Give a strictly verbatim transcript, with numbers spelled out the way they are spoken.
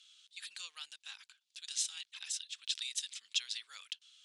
You can go around the back, through the side passage which leads in from Jersey Road.